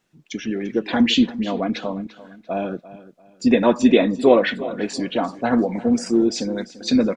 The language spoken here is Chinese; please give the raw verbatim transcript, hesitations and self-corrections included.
就是有一个 time sheet 你要完成，呃几点到几点你做了什么，类似于这样。但是我们公司现在的现在的